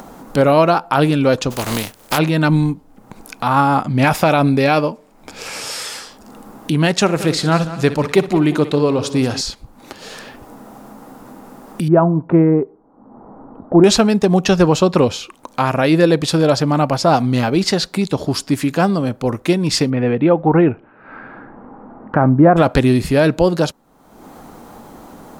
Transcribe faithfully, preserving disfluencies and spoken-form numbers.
pero ahora alguien lo ha hecho por mí. Alguien ha, ha, me ha zarandeado y me ha hecho reflexionar de por qué publico todos los días. Y aunque, curiosamente, muchos de vosotros, a raíz del episodio de la semana pasada, me habéis escrito justificándome por qué ni se me debería ocurrir cambiar la periodicidad del podcast,